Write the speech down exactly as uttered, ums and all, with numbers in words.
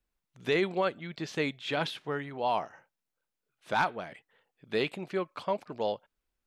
They want you to stay just where you are. That way, they can feel comfortable